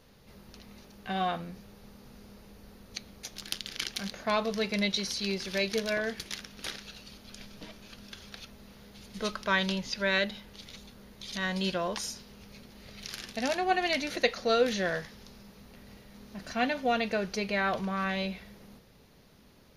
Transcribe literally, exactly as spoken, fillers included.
Um, I'm probably going to just use regular bookbinding thread and needles. I don't know what I'm going to do for the closure. I kind of want to go dig out my